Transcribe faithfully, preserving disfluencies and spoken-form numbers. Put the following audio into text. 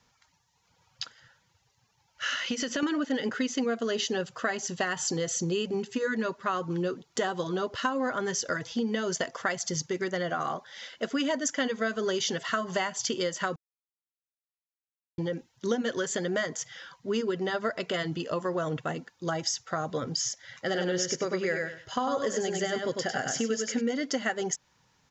He said, someone with an increasing revelation of Christ's vastness need and fear no problem, no devil, no power on this earth. He knows that Christ is bigger than it all. If we had this kind of revelation of how vast he is, how limitless and immense, we would never again be overwhelmed by life's problems. And then I'm going to skip over here. Paul is an example to us. He was committed to having